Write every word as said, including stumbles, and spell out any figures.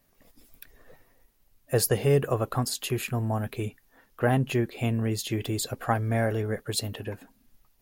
As the head of a constitutional monarchy, Grand Duke Henry's duties are primarily representative.